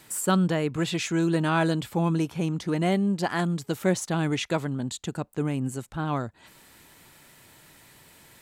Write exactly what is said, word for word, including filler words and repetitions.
Sunday, British rule in Ireland formally came to an end and the first Irish government took up the reins of power.